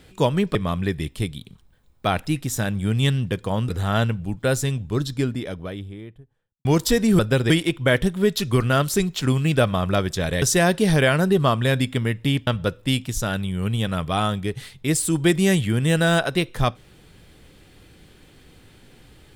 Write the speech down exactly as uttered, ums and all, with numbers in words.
कौमी मामले देखेगी। ਭਾਰਤੀ ਕਿਸਾਨ ਯੂਨੀਅਨ ਡਕੌਂਦ ਪ੍ਰਧਾਨ ਬੂਟਾ ਸਿੰਘ ਬੁਰਜਗਿੱਲ ਦੀ ਅਗਵਾਈ ਹੇਠ ਮੋਰਚੇ ਦੀ ਪੱਧਰ ਤੇ ਇੱਕ ਬੈਠਕ ਵਿੱਚ ਗੁਰਨਾਮ ਸਿੰਘ ਚੜੂਨੀ ਦਾ ਮਾਮਲਾ ਵਿਚਾਰਿਆ। ਦੱਸਿਆ ਕਿ ਹਰਿਆਣਾ ਦੇ ਮਾਮਲਿਆਂ ਦੀ ਕਮੇਟੀ ਬੱਤੀ ਕਿਸਾਨ ਯੂਨੀਅਨਾਂ ਵਾਂਗ ਇਸ ਸੂਬੇ ਦੀਆਂ ਯੂਨੀਅਨਾਂ ਅਤੇ ਖਪ